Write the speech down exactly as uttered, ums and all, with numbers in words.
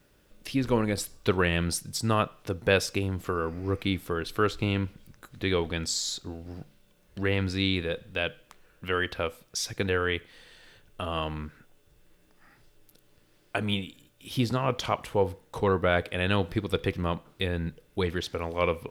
he's going against the Rams. It's not the best game for a rookie for his first game to go against Ramsey, that that very tough secondary. Um, I mean, he's not a top twelve quarterback, and I know people that picked him up in waivers spent a lot of